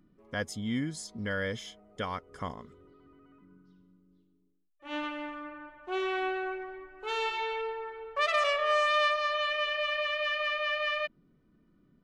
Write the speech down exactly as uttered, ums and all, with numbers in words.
That's use nourish dot com.